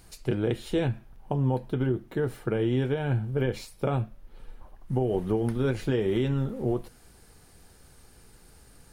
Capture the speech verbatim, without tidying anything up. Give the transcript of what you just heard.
Ikke. Han måtte bruke flere vrester, både under sleden og